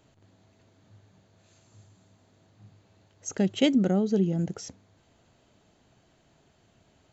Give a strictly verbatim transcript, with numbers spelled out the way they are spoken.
скачать браузер яндекс